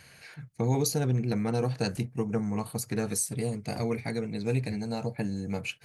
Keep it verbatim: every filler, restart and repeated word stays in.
فهو بص، انا بن... لما انا رحت اديك بروجرام ملخص كده في السريع، انت اول حاجه بالنسبه لي كان ان انا اروح الممشى.